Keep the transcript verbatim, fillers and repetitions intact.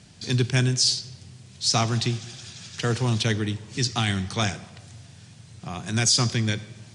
Independence, sovereignty, territorial integrity is ironclad. Uh, and that's something that